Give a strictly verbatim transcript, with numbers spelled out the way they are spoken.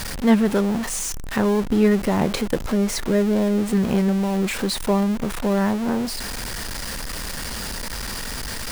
Nevertheless, I will be your guide to the place where there is an animal which was formed before I was.